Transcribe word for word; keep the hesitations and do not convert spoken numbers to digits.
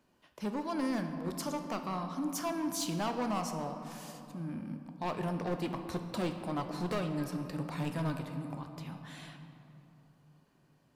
대부분은 못 찾았다가 한참 지나고 나서 좀 어, 이런 어디 막 붙어 있거나 굳어 있는 상태로 발견하게 되는 것 같아요.